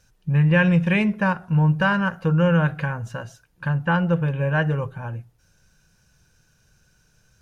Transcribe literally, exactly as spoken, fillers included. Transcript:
Negli anni trenta Montana tornò in Arkansas, cantando per le radio locali.